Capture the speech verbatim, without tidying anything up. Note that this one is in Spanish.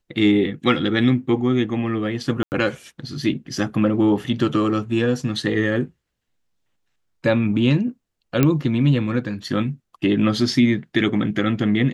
Eh, bueno, depende un poco de cómo lo vayas a preparar. Eso sí, quizás comer huevo frito todos los días no sea ideal. También, algo que a mí me llamó la atención, que no sé si te lo comentaron también,